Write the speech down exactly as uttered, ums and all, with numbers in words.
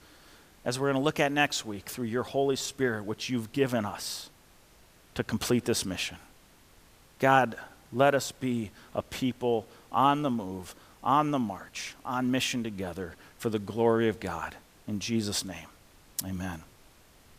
as we're going to look at next week through your Holy Spirit, which you've given us to complete this mission. God, let us be a people on the move, on the march, on mission together for the glory of God. In Jesus' name, amen.